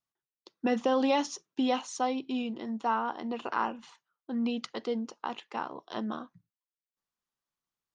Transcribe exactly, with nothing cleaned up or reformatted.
Meddyliais buasai un yn dda yn yr ardd, ond nid ydynt ar gael yma.